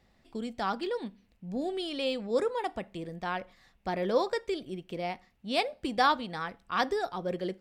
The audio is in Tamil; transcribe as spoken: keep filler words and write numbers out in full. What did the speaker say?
குறித்தாகிலும் பூமியிலே ஒருமனப்பட்டிருந்தால் பரலோகத்தில் இருக்கிற என் பிதாவினால் அது அவர்களுக்கு